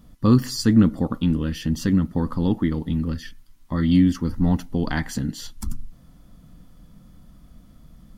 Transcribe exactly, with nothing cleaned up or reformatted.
Both Singapore English and Singapore Colloquial English are used with multiple accents.